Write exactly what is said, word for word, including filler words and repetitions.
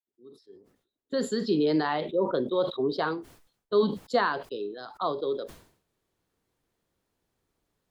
扶持。这十几年来，有很多同乡都嫁给了澳洲的。